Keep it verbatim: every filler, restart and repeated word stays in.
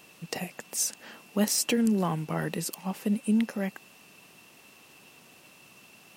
texts, Western Lombard is often incorrect